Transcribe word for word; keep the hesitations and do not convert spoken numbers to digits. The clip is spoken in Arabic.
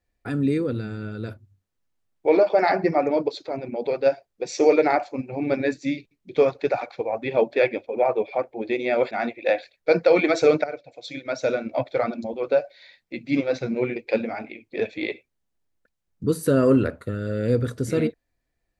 عامل ايه ولا لا؟ والله يا اخويا انا عندي معلومات بسيطه عن الموضوع ده، بس هو اللي انا عارفه ان هم الناس دي بتقعد تضحك في بعضيها وتعجب في بعض وحرب ودنيا واحنا عاني في الاخر. فانت قول لي مثلا لو انت عارف تفاصيل مثلا اكتر عن الموضوع ده، اديني مثلا نقول لي نتكلم عن ايه كده في ايه. بص اقول لك، آه، هي باختصار امم. يعني